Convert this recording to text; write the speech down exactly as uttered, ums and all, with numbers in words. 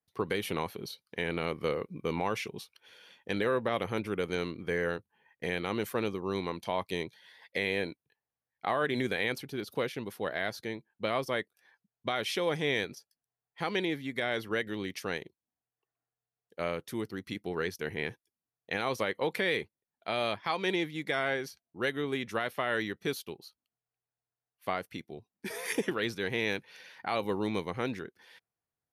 probation office and uh, the the marshals. And there were about a hundred of them there. And I'm in front of the room, I'm talking, and I already knew the answer to this question before asking, but I was like, by a show of hands, how many of you guys regularly train? Uh, two or three people raised their hand. And I was like, okay, uh, how many of you guys regularly dry fire your pistols? Five people raised their hand out of a room of a hundred.